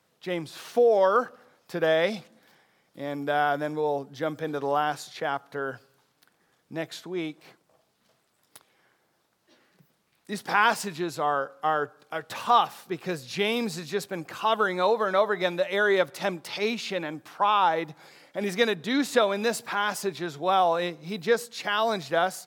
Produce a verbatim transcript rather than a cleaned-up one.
James four today, and uh, then we'll jump into the last chapter next week. These passages are, are, are tough because James has just been covering over and over again the area of temptation and pride, and he's going to do so in this passage as well. He just challenged us